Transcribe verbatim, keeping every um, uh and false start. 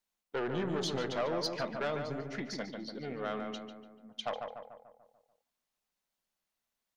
There are numerous motels, campgrounds and retreat centres in and around Machawa.